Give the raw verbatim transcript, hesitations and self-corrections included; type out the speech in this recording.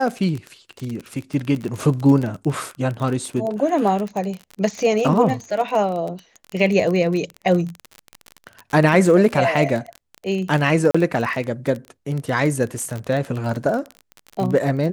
آه في في كتير في كتير جدا، وفي الجونة اوف يا نهار هو اسود. الجونة معروف عليه، بس يعني ايه الجونة اه الصراحة غالية قوي قوي قوي. انا عايز اقول لك على محتاجة حاجة ايه. انا عايز اقول لك على حاجة بجد، انت عايزة تستمتعي في الغردقة اه بأمان